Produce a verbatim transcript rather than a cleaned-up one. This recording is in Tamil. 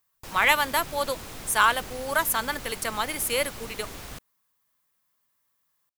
மழை வந்தா போதும், சாலை பூரா சந்தனம் தெளிச்ச மாதிரி சேறு கூட்டிடும்.